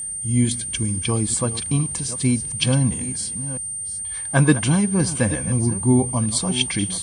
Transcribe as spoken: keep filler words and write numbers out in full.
used to enjoy such interstate journeys. And the drivers then would go on such trips